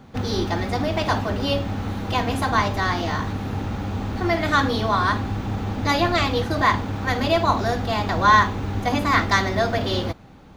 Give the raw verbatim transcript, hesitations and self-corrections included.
อีกมันจะไม่ไปกับคนที่แกไม่สบายใจอ่ะทำไมมันทำนี้วะแล้วยังไงอันนี้คือแบบมันไม่ได้บอกเลิกแกแต่ว่าจะให้สถานการณ์มันเลิกไปเอง